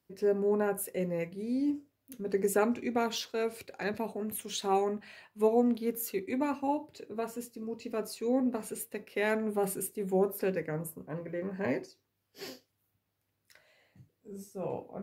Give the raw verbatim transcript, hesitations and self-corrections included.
Monatsenergie mit der Gesamtüberschrift, einfach um zu schauen, worum geht es hier überhaupt, was ist die Motivation, was ist der Kern, was ist die Wurzel der ganzen Angelegenheit. So, und